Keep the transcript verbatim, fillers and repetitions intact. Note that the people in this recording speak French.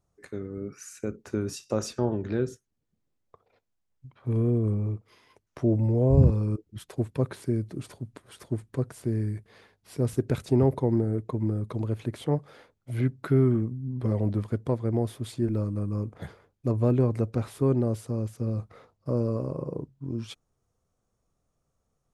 que cette citation anglaise. Euh, pour moi, euh, je trouve pas que c'est, je trouve, je trouve pas que c'est, c'est assez pertinent comme, euh, comme, euh, comme réflexion, vu que ben, on ne devrait pas vraiment associer la, la, la, la valeur de la personne à sa, sa, à,